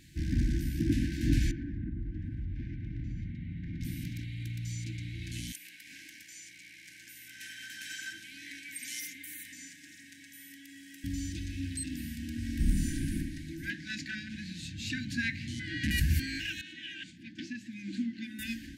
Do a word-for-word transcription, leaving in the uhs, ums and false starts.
Let's go, this is Showtech. Got the system on the tool coming up.